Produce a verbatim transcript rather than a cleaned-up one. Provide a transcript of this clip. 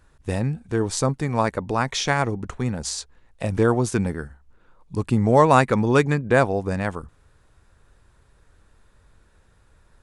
Then there was something like a black shadow between us, and there was the nigger, looking more like a malignant devil than ever.